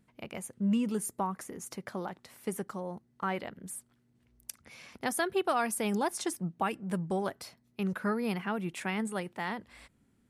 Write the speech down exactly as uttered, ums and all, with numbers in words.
I guess, needless boxes to collect physical items. Now, some people are saying, let's just bite the bullet. In Korean, how would you translate that?